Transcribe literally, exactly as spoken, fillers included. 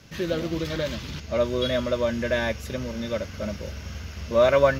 അവിടെ വീണ് നമ്മുടെ വണ്ടിയുടെ ആക്സിൽ മുറിഞ്ഞ് കിടക്കുകയാണ് ഇപ്പോൾ. വേറെ വണ്ടി